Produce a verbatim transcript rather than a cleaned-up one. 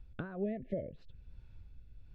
I went first.